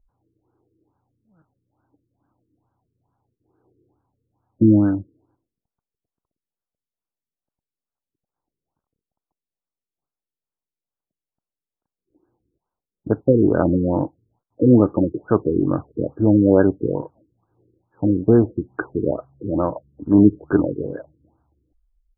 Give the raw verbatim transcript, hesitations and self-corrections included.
Wow.やっぱりあの、音楽の基礎といいますか、ピアノをやると、そのベーシックスが、あの、身につくので、